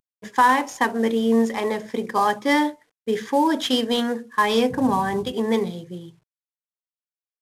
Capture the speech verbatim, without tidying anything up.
five submarines and a frigate before achieving higher command in the Navy.